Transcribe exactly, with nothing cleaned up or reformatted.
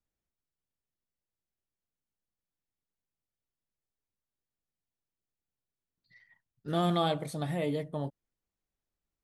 No, no, el personaje de ella como